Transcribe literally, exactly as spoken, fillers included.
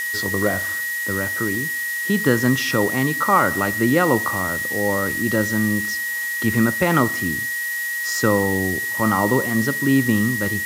So the ref, the referee, he doesn't show any card, like the yellow card, or he doesn't give him a penalty. So Ronaldo ends up leaving, but he